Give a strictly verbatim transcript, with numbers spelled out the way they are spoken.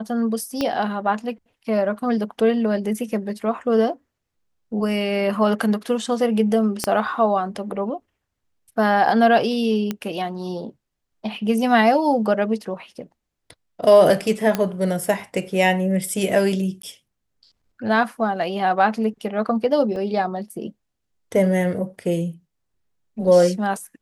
مثلا بصي هبعتلك رقم الدكتور اللي والدتي كانت بتروح له ده، وهو كان دكتور شاطر جدا بصراحة وعن تجربة. فأنا رأيي ك- يعني احجزي معاه وجربي تروحي كده. اه اكيد هاخد بنصيحتك، يعني ميرسي قوي ليكي. العفو، على ايه، هبعتلك الرقم كده وبيقولي عملتي ايه. تمام اوكي. مش باي. مع السلامة.